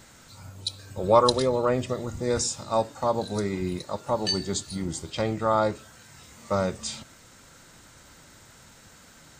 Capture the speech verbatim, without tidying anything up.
a water wheel arrangement with this. I'll probably I'll probably just use the chain drive, but